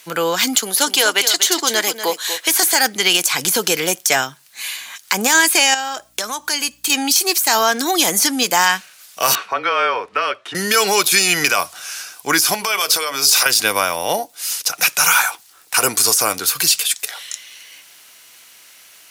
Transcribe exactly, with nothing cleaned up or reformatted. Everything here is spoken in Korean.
으로 한 중소기업에 첫 출근을 했고 회사 사람들에게 자기소개를 했죠. 안녕하세요. 영업관리팀 신입사원 홍연수입니다. 아, 반가워요. 나 김명호 주임입니다. 우리 선발 맞춰가면서 잘 지내봐요. 자, 나 따라와요. 다른 부서 사람들 소개시켜줄게요.